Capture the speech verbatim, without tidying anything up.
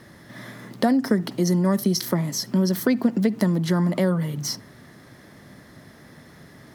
Dunkirk is in northeast France and was a frequent victim of German air raids.